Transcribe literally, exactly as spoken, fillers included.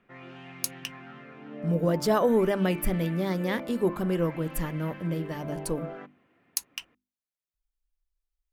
Mugwanja uhure maita na inyanya iguka mirongo itano na ithathatũ.